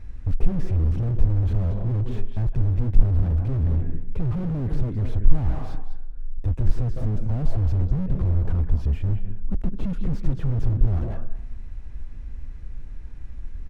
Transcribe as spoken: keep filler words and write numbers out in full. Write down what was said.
Of casings led to the result which, after the details I've given, can hardly excite your surprise, that this substance also is identical in composition with the chief constituents of blood.